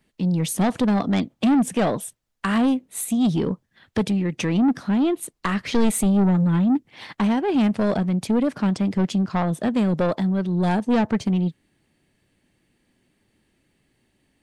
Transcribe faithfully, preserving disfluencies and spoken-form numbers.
in your self-development and skills. I see you. But do your dream clients actually see you online? I have a handful of intuitive content coaching calls available and would love the opportunity